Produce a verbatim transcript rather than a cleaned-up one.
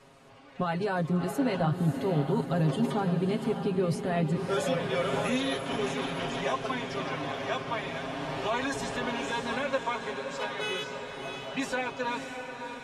Vali yardımcısı Vedat Muftoğlu aracın sahibine tepki gösterdi. Özür diliyorum. Değil, özür diliyorum. Yapmayın çocuğum ya, yapmayın ya. Aile sistemin üzerinde nerede fark edilmiş sen yapıyorsun? Bir saattir